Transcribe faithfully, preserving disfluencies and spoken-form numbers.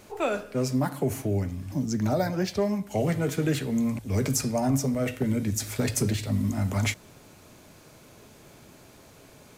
Das Makrofon. Signaleinrichtung brauche ich natürlich, um Leute zu warnen zum Beispiel, ne, die vielleicht zu dicht am Bahnsteig